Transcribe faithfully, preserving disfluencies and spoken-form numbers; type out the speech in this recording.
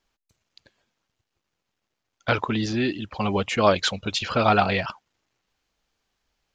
Alcoolisé, il prend la voiture avec son petit frère à l'arrière.